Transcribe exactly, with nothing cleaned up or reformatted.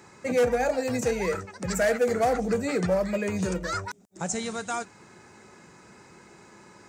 गिर रहा है यार, मुझे नहीं चाहिए, मेरी साइड पे गिरवाओ गुरु जी, बहुत मलेरिया चलता है। अच्छा ये बताओ